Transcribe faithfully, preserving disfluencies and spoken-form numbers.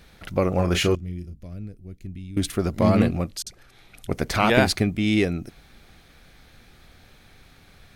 talked about it in one of the shows, maybe the bun, what can be used for the bun, mm-hmm. and what's what the toppings yeah. can be, and